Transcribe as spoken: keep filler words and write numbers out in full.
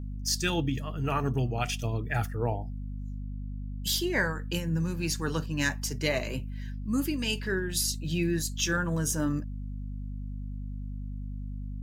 still be an honorable watchdog after all. Here, in the movies we're looking at today, movie makers use journalism